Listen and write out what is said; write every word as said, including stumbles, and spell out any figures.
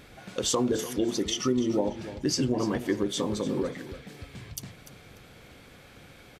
a song that flows extremely well. This is one of my favorite songs on the record.